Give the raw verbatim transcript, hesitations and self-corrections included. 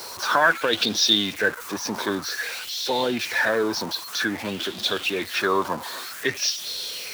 It's heartbreaking to see that this includes five thousand two hundred thirty-eight children. It's